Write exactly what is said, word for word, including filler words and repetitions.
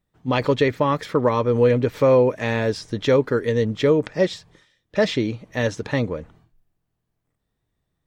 Michael J. Fox for Robin, William Dafoe as the Joker, and then Joe Pesci as the Penguin.